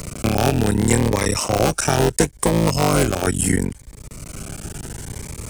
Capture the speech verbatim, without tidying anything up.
我們認為可靠的公開來源